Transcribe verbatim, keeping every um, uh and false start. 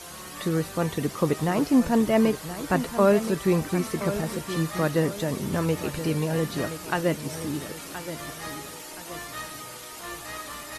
to respond to the COVID nineteen pandemic, but also to increase the capacity for the genomic epidemiology of other diseases.